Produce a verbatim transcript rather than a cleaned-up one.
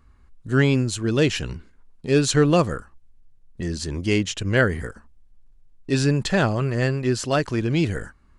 Green's relation, is her lover, is engaged to marry her, is in town and is likely to meet her.